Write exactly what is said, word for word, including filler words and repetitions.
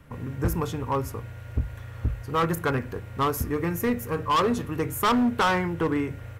this machine also. So now it is connected. Now you can see it's an orange. It will take some time to be